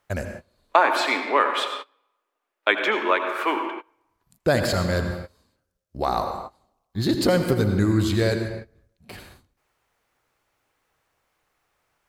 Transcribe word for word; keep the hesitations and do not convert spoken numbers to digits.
I've seen worse. I do like the food. Thanks, Ahmed. Wow. Is it time for the news yet?